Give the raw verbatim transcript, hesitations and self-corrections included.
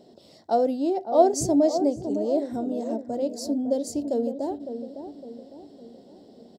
और ये और समझने के लिए हम यहाँ पर एक सुंदर सी कविता